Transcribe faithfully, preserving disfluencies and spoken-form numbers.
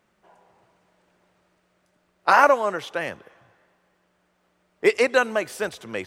I don't understand it. It, it doesn't make sense to me.